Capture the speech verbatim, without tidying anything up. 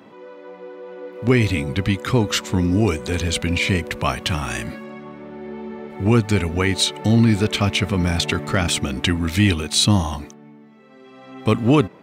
waiting to be coaxed from wood that has been shaped by time. Wood that awaits only the touch of a master craftsman to reveal its song. But wood